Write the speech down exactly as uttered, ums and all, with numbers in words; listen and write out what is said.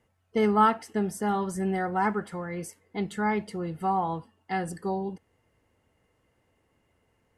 They locked themselves in their laboratories and tried to evolve as gold.